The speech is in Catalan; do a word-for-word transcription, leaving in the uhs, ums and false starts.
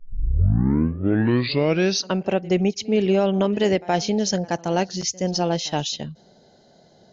Aleshores... Amb prop de mig milió el nombre de pàgines en català existents a la xarxa.